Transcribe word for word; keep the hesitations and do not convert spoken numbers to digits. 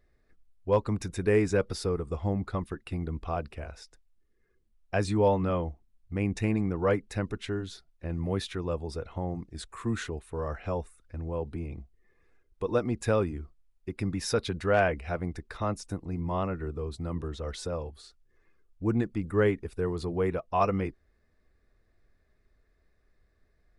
Welcome to today's episode of the Home Comfort Kingdom podcast. As you all know, maintaining the right temperatures and moisture levels at home is crucial for our health and well-being. But let me tell you, it can be such a drag having to constantly monitor those numbers ourselves. Wouldn't it be great if there was a way to automate